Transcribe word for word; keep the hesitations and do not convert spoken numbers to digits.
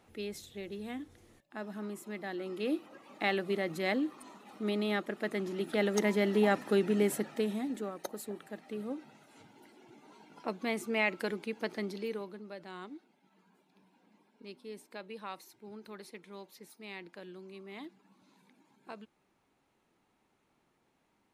Paste ready है। अब हम इसमें डालेंगे एलोवेरा जेल। मैंने यहाँ पर पतंजलि की एलोवेरा जेल ली, आप कोई भी ले सकते हैं जो आपको सूट करती हो। अब मैं इसमें ऐड करूँगी पतंजलि रोगन बादाम। देखिए इसका भी हाफ स्पून थोड़े से ड्रॉप्स इसमें ऐड कर लूँगी मैं। अब